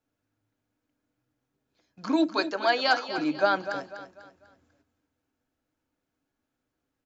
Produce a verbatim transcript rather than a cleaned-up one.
Группа — это моя хулиганка.